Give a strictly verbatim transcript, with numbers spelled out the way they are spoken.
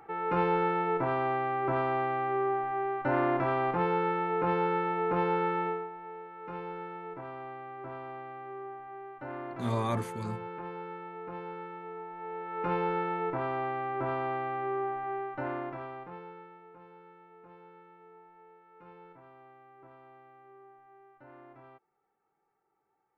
اه عارفه ده.